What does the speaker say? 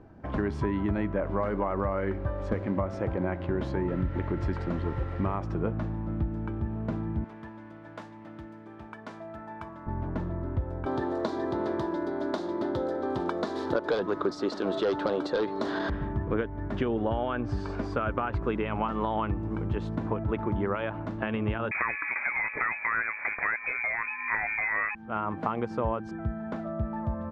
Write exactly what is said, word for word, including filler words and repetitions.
Accuracy, you need that row by row, second by second accuracy, and Liquid Systems have mastered it. I've got a Liquid Systems G twenty-two. We've got dual lines, so basically down one line we just put liquid urea, and in the other um, fungicides.